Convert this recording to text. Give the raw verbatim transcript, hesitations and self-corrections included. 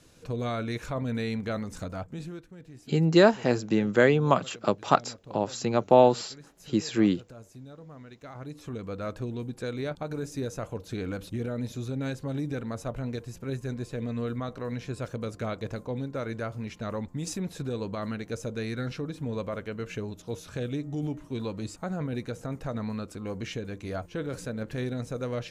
India has been very much a part of Singapore's history. ირანის უზენაესმა ლიდერმა საფრანგეთის პრეზიდენტის ემანუელ მაკრონის შესახებაც გააკეთა კომენტარი და აღნიშნა, რომ მისი მცდელობა ამერიკასა და ირანს შორის მოლაპარაკებებს შეუწყოს ხელი გულუფრხილობის ან ამერიკასთან თანამონაწილეობის შედეგია. შეგახსენებთ, ირანსა და